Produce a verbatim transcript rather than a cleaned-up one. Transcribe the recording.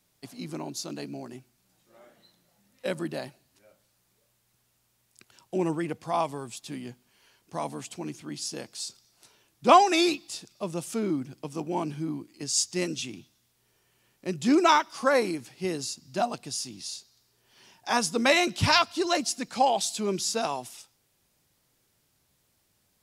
even on Sunday morning. Every day. I want to read a Proverbs to you. Proverbs twenty-three six. Don't eat of the food of the one who is stingy, and do not crave his delicacies. As the man calculates the cost to himself,